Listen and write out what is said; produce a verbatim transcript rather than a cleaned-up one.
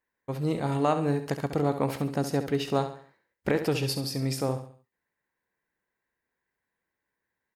A hlavne taká prvá konfrontácia prišla, pretože som si myslel,